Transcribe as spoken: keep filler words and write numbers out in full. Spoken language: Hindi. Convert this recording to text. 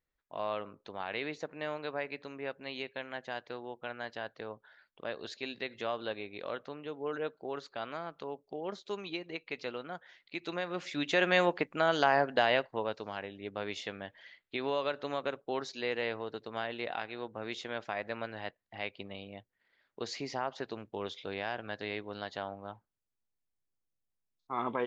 और तुम्हारे भी सपने होंगे भाई कि तुम भी अपने ये करना चाहते हो वो करना चाहते हो। तो भाई उसके लिए तो एक जॉब लगेगी। और तुम जो बोल रहे हो कोर्स का ना, तो कोर्स तुम ये देख के चलो ना कि तुम्हें वो फ्यूचर में वो कितना लाभदायक होगा तुम्हारे लिए भविष्य में। कि वो अगर तुम अगर कोर्स ले रहे हो तो तुम्हारे लिए आगे वो भविष्य में फायदेमंद है, है कि नहीं है। उस हिसाब से तुम कोर्स लो यार, मैं तो यही बोलना चाहूंगा। हाँ भाई,